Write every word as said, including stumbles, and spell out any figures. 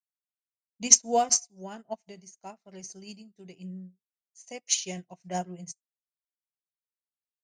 This was one of the discoveries leading to the inception of Darwinism.